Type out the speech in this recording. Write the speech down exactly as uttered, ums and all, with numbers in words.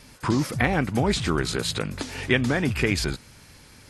proof and moisture resistant. In many cases,